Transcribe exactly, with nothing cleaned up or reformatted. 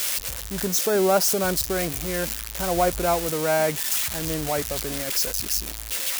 You can spray less than I'm spraying here, kind of wipe it out with a rag, and then wipe up any excess you see.